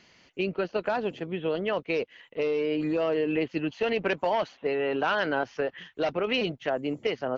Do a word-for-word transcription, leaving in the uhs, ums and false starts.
In questo caso c'è bisogno che eh, gli, le istituzioni preposte, l'ANAS, la provincia, d'intesa